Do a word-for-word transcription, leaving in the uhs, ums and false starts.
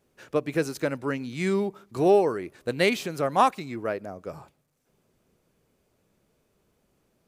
but because it's going to bring you glory. The nations are mocking you right now, God.